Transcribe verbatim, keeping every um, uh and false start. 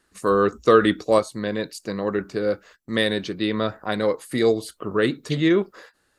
for thirty plus minutes in order to manage edema. I know it feels great to you,